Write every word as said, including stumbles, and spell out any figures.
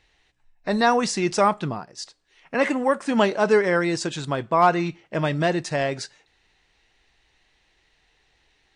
And now we see it's optimized. And I can work through my other areas such as my body and my meta tags